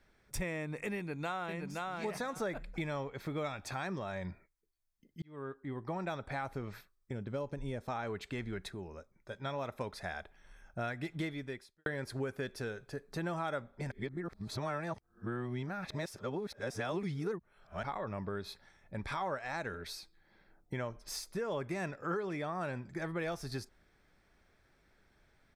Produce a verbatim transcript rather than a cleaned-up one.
ten and into nine. Into nine. Well, it sounds like, you know, if we go down a timeline, you were you were going down the path of, you know, developing E F I, which gave you a tool that, that not a lot of folks had. Uh, g- gave you the experience with it to to, to know how to, you know, get beer from somewhere else. We miss power numbers and power adders. You know, still, again, early on, and everybody else is just